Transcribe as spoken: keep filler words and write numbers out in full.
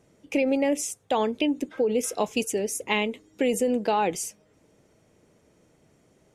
Criminals taunted the police officers and prison guards.